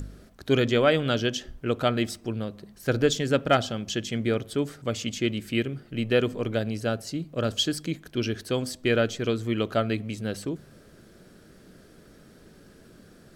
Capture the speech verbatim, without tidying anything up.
które działają na rzecz lokalnej wspólnoty. Serdecznie zapraszam przedsiębiorców, właścicieli firm, liderów organizacji oraz wszystkich, którzy chcą wspierać rozwój lokalnych biznesów